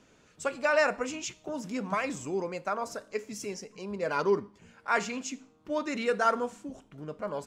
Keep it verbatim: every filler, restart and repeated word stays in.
Só que, galera, pra gente conseguir mais ouro, aumentar a nossa eficiência em minerar ouro, a gente poderia dar uma fortuna pra nós.